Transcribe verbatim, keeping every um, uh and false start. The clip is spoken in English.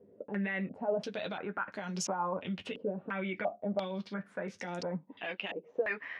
and then tell us a bit about your background as well, in particular how you got involved with safeguarding. Okay, so